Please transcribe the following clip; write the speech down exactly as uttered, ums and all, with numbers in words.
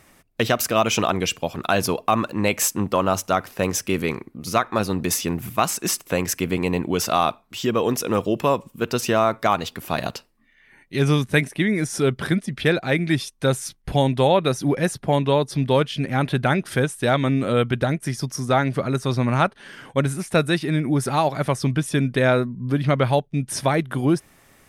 Ich habe es gerade schon angesprochen, also am nächsten Donnerstag Thanksgiving. Sag mal so ein bisschen, was ist Thanksgiving in den U S A? Hier bei uns in Europa wird das ja gar nicht gefeiert. Also Thanksgiving ist äh, prinzipiell eigentlich das Pendant, das U S-Pendant zum deutschen Erntedankfest. Ja, man äh, bedankt sich sozusagen für alles, was man hat. Und es ist tatsächlich in den U S A auch einfach so ein bisschen der, würde ich mal behaupten, zweitgrößte